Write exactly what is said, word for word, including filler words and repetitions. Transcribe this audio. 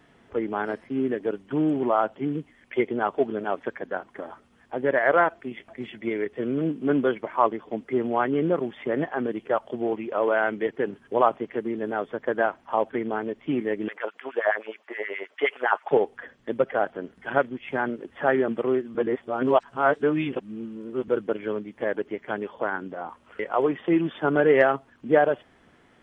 پەیمانەتی لەگەر دوو وڵاتی پێکناکۆک لە ناوچەکەدا بکە. ئەگەر عێراق پیش بێوێتن من من بەش بە حاڵی خۆم پێم وانیە نە رووسیا نە ئەمریکا قوبوڵی ئەوەیان بێتن وڵاتێکە بێ لە ناوچەکەدا هاوپەیمانەتی لەگەر دوو لایانی پێکناکۆک بکاتن کە هەردووچیان چاویان بڕۆی بە لێسبان و هادەوی بەربەرژەوەندی تایبەتیەکانی خۆیاندا. ئەوەی سەیر و سەمەرەیە دیارە